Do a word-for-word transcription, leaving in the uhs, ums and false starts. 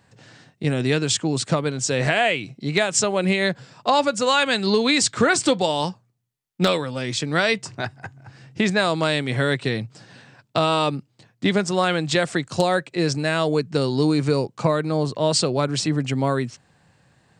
you know, the other schools come in and say, "Hey, you got someone here, offensive lineman Luis Cristobal, no relation, right? He's now a Miami Hurricane." Um, defensive lineman Jeffrey Clark is now with the Louisville Cardinals. Also, wide receiver Jamari